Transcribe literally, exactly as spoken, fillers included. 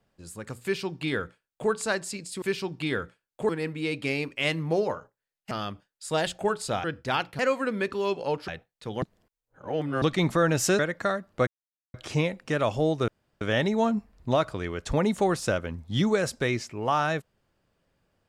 like official gear, courtside seats to official gear, court an N B A game, and more. Um, slash courtside dot com. Head over to Michelob Ultra to learn. Her owner looking for an assist credit card, but can't get a hold of anyone? Luckily, with twenty-four seven U S based live